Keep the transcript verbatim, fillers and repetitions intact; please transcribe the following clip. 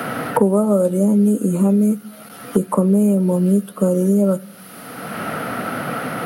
kubabarira ni ihame rikomeye mu myitwarire y'abakristo